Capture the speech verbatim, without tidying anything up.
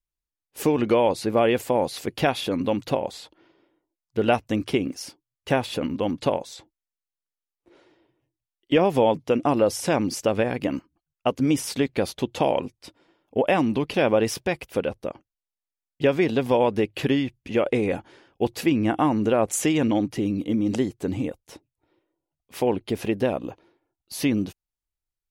Full gas i varje fas, för cashen de tas. The Latin Kings, cashen de tas. Jag har valt den allra sämsta vägen, att misslyckas totalt och ändå kräva respekt för detta. Jag ville vara det kryp jag är och tvinga andra att se någonting i min litenhet. Folke Fridell, synd.